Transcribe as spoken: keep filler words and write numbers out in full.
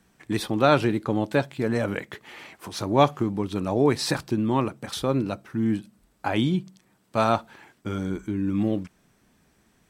les sondages et les commentaires qui allaient avec. Il faut savoir que Bolsonaro est certainement la personne la plus haïe par euh, le monde